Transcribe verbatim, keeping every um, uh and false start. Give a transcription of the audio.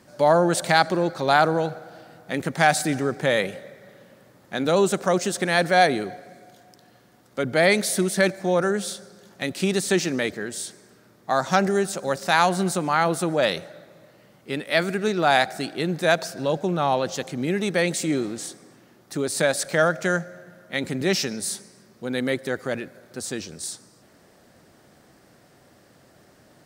borrower's capital, collateral, and capacity to repay. And those approaches can add value. But banks whose headquarters and key decision makers are hundreds or thousands of miles away inevitably lack the in-depth local knowledge that community banks use to assess character and conditions when they make their credit decisions.